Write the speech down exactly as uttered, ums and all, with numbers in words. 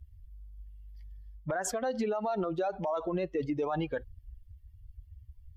બનાસકાંઠા જિલ્લામાં નવજાત બાળકોને ત્યજી દેવાની ઘટના